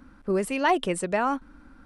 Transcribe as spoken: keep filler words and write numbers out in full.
Who is he like, Isabel?